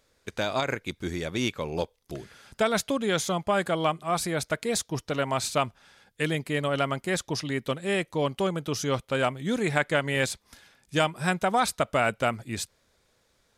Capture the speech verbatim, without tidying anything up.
Tämä arkipyhiä viikonloppuun. Täällä studiossa on paikalla asiasta keskustelemassa Elinkeinoelämän keskusliiton E K:n toimitusjohtaja Jyri Häkämies ja häntä vastapäätä istuu